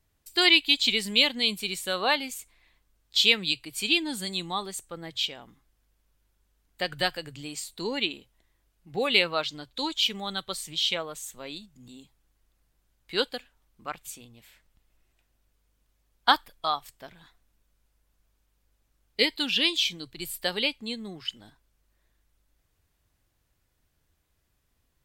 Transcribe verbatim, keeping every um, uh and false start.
Историки чрезмерно интересовались, чем Екатерина занималась по ночам. Тогда как для истории более важно то, чему она посвящала свои дни. Петр Бартенев. От автора. Эту женщину представлять не нужно.